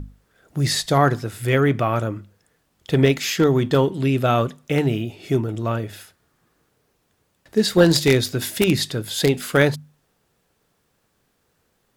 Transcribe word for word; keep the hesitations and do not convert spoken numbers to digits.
We start at the very bottom to make sure we don't leave out any human life. This Wednesday is the feast of Saint Francis.